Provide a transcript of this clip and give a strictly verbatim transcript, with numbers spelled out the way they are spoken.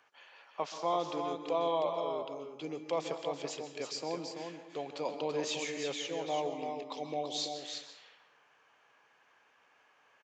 afin de ne pas, euh, de, de ne pas faire tomber cette personne donc dans, dans des situations là où il commence